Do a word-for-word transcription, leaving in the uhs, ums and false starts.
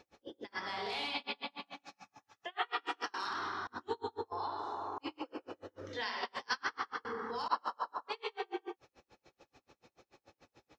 Nagaland tribes are group of people. Tribes are group of people.